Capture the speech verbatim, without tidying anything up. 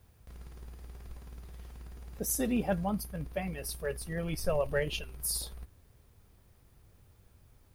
The city had once been famous for its yearly celebrations.